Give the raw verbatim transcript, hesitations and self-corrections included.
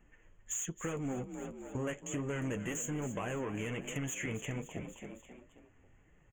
Supramolecular medicinal, bioorganic chemistry, and chemical